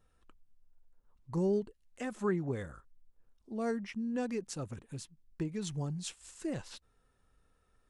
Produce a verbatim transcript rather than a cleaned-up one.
Gold everywhere, large nuggets of it as big as one's fist.